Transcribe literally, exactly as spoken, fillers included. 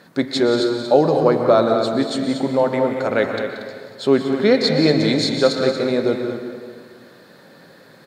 pictures out of white balance which we could not even correct. So it creates D N Gs just like any other